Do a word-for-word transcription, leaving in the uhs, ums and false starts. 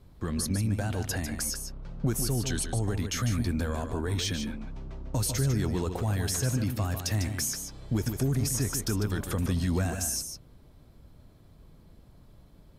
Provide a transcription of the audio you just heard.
Abrams' main battle tanks. With soldiers already trained in their operation, Australia will acquire seventy-five tanks, with forty-six delivered from the U S